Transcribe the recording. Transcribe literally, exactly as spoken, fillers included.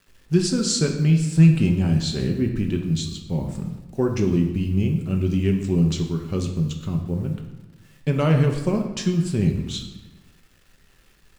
"This has set me thinking, I say," repeated Missus Boffin, cordially beaming under the influence of her husband's compliment. "And I have thought two things.